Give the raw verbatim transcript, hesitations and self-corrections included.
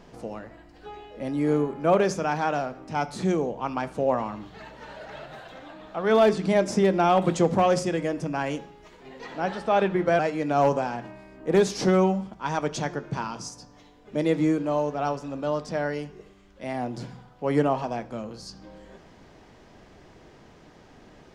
for. And you noticed that I had a tattoo on my forearm. I realize you can't see it now, but you'll probably see it again tonight. And I just thought it'd be better to let you know that it is true, I have a checkered past. Many of you know that I was in the military, and, well, you know how that goes.